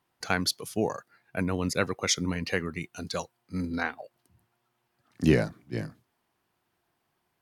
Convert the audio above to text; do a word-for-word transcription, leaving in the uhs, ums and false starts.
times before, and no one's ever questioned my integrity until now. Yeah, yeah.